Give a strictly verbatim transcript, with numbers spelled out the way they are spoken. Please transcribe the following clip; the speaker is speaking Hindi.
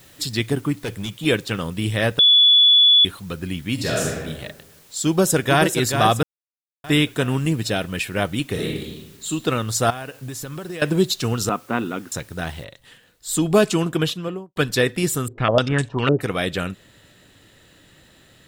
जेकर कोई तकनीकी अड़चन आउंदी है तारीख बदली भी जा सकती है। सूबा सरकार इस बाबत ते कानूनी विचार मशवरा भी करेगी। सूत्रों अनुसार दिसंबर के अध विच चोण ज़ाब्ता लग सकता है। सूबा चोण कमिशन वालों पंचायती संस्थावां दीयां चोणां करवाए जाण